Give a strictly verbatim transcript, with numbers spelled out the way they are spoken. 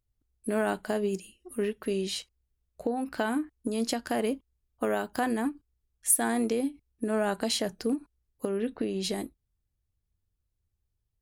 n'orwakabiri orurikwija kwonka nyenkyakare orwakana sande n'orwakashatu orurikwija.